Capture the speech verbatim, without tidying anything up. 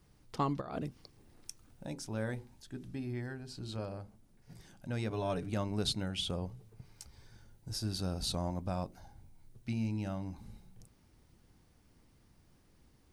Tom Broding. Thanks, Larry. It's good to be here. This is, uh, I know you have a lot of young listeners, so this is a song about being young.